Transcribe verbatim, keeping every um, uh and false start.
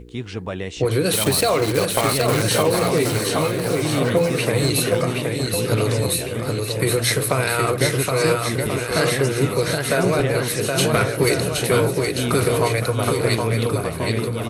таких же болящих.我觉得学校里的话稍微会稍微会稍微便宜一些吧，便宜一些很多东西，很多比如说吃饭呀、吃饭呀。但是如果是在外面是蛮贵的，就贵的，各个方面都蛮贵的，各个方面都蛮贵的。